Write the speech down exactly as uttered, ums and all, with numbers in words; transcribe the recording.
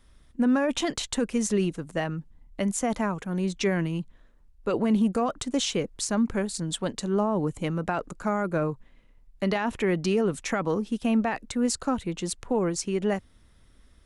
The merchant took his leave of them, and set out on his journey, but when he got to the ship some persons went to law with him about the cargo, and after a deal of trouble he came back to his cottage as poor as he had left.